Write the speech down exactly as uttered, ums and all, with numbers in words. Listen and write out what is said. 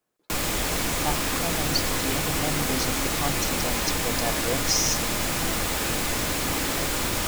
Most of the other members of the continent were diverse.